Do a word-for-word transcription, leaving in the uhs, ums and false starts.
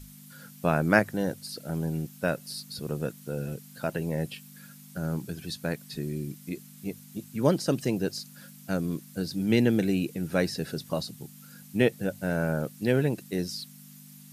via magnets. I mean, that's sort of at the cutting edge um, with respect to, you, you, you want something that's um, as minimally invasive as possible. Ne uh, Neuralink is